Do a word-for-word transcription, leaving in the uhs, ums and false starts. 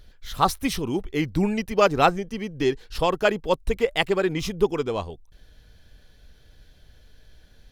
শাস্তিস্বরূপ এই দুর্নীতিবাজ রাজনীতিবিদদের সরকারি পদ থেকে একেবারে নিষিদ্ধ করে দেওয়া হোক।